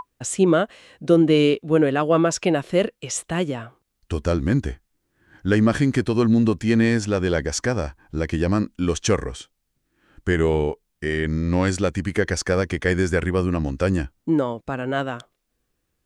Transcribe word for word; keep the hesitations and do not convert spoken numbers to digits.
la cima, donde, bueno, el agua más que nacer estalla. Totalmente. La imagen que todo el mundo tiene es la de la cascada, la que llaman los chorros. Pero eh, no es la típica cascada que cae desde arriba de una montaña. No, para nada.